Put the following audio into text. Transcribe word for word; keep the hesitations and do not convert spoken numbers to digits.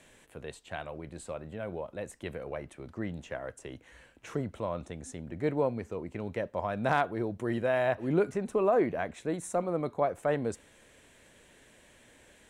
for this channel, we decided, you know what, let's give it away to a green charity. Tree planting seemed a good one. We thought we can all get behind that. We all breathe air. We looked into a load, actually. Some of them are quite famous.